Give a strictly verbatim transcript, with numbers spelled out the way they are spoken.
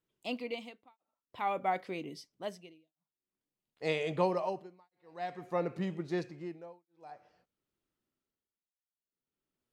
Anchored in hip-hop, powered by creators. Let's get it, y'all. And, and go to open mic and rap in front of people just to get noticed. Like,